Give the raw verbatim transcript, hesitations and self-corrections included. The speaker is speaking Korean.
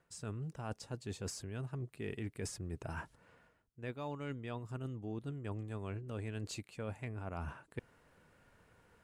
말씀 다 찾으셨으면 함께 읽겠습니다. 내가 오늘 명하는 모든 명령을 너희는 지켜 행하라.